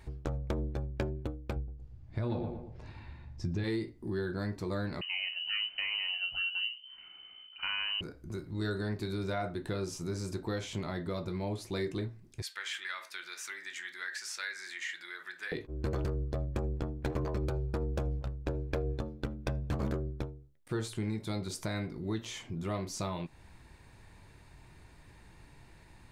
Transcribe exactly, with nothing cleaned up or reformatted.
Hello, today we are going to learn we are going to do that because this is the question I got the most lately, especially after the three didgeridoo exercises you should do every day. First we need to understand which drum sound.